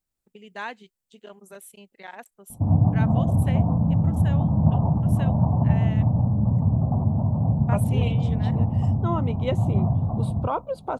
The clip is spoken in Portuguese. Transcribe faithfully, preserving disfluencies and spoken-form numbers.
habilidade, digamos assim, entre aspas, para você e para o seu, pro seu é, paciente, né? Não, amiga, e assim, os próprios pacientes